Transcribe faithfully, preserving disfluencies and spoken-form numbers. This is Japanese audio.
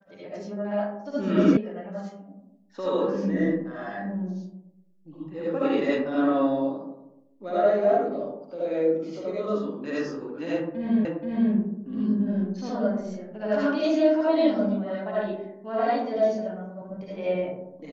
て、やっぱ自分が一つの成果になりますよね。そうですね。はい。うん。でやっぱりね、あの、笑いがあるとお互い打ち解けますもんね、すごくね。うん、うん、うん、うん。うん、そうなんですよ。だから関係性を深めるのにもやっぱり笑いって大事だなと思ってて。